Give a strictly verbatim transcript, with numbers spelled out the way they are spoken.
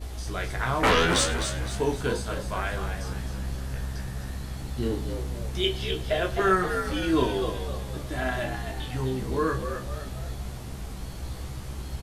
like ours focus on violence. Mm-hmm. Did you ever feel that your work